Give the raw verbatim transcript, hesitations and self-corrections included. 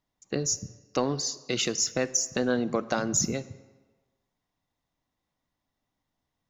Tots eixos fets tenen importància.